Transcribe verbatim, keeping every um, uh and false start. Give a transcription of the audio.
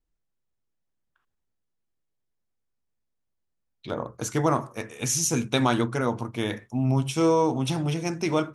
Claro, es que bueno, e- ese es el tema, yo creo, porque mucho, mucha, mucha gente igual